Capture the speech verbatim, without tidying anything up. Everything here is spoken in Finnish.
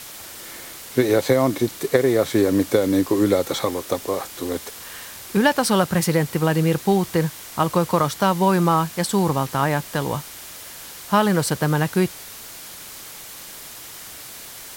Ja se on sitten eri asia, mitä niin kuin ylätasolla tapahtuu. Että ylätasolla presidentti Vladimir Putin alkoi korostaa voimaa ja suurvalta-ajattelua. Hallinnossa tämä näkyi